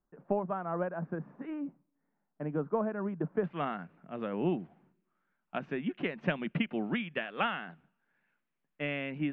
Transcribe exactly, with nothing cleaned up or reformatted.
fourth line I read, I said, see? And he goes, go ahead and read the fifth line. I was like, ooh. I said, you can't tell me people read that line. And he,